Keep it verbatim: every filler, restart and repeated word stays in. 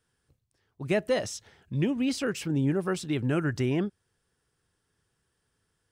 Well, get this. New research from the University of Notre Dame